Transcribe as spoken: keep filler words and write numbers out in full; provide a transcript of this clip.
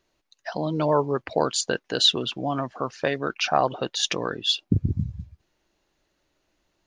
Eleanor reports that this was one of her favorite childhood stories.